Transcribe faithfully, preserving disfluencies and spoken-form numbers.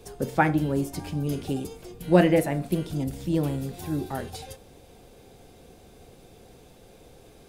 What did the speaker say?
with finding ways to communicate what it is I'm thinking and feeling through art.